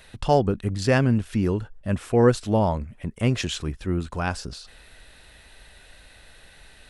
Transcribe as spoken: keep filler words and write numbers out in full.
Talbot examined field and forest long and anxiously through his glasses.